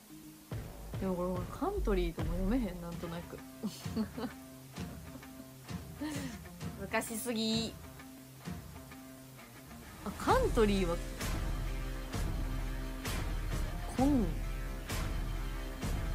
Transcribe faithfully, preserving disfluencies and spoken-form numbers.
でもこれカントリーとも読めへん、なんとなく昔すぎ。あ、カントリーはコン